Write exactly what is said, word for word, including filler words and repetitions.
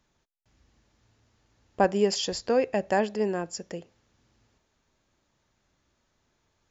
подъезд шестой этаж двенадцатый